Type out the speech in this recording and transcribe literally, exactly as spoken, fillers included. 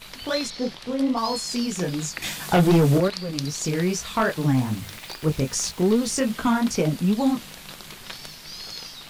plays the theme all seasons of the award-winning series Heartland with exclusive content you won't